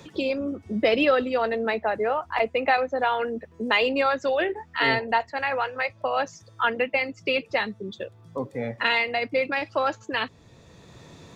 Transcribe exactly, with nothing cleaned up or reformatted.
Came very early on in my career. I think I was around nine years old, and oh. that's when I won my first under ten state championship. Okay. And I played my first national